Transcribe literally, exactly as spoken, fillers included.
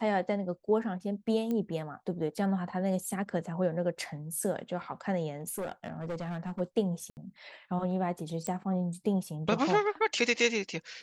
它要在那个锅上先煸一煸嘛，对不对？这样的话它那个虾壳才会有那个橙色，就好看的颜色，然后再加上它会定型，然后你把几只虾放进去定型之后，不不不不，停停停停停，